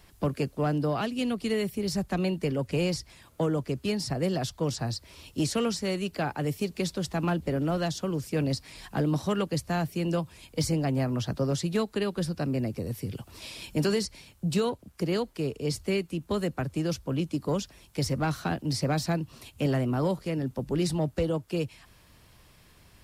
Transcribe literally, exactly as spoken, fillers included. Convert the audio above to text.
Porque cuando alguien no quiere decir exactamente lo que es o lo que piensa de las cosas y solo se dedica a decir que esto está mal pero no da soluciones, a lo mejor lo que está haciendo es engañarnos a todos. Y yo creo que eso también hay que decirlo. Entonces, yo creo que este tipo de partidos políticos que se, baja, se basan en la demagogia, en el populismo, pero que